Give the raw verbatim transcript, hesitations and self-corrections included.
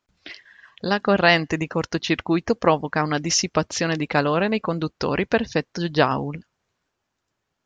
La corrente di cortocircuito provoca una dissipazione di calore nei conduttori per effetto Joule.